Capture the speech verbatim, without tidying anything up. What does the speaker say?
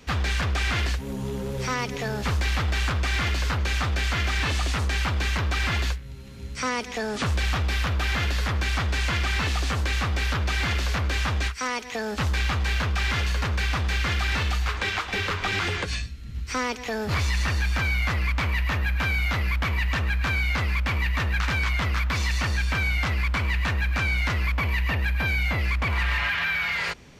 Hardcore. Hardcore. Hardcore. Hardcore.